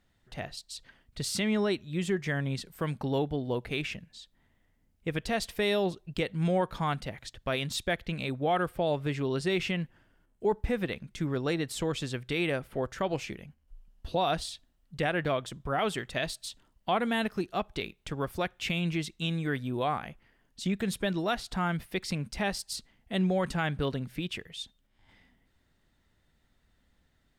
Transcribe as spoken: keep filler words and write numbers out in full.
tests to simulate user journeys from global locations. If a test fails, get more context by inspecting a waterfall visualization or pivoting to related sources of data for troubleshooting. Plus, Datadog's browser tests automatically update to reflect changes in your U I, so you can spend less time fixing tests and more time building features.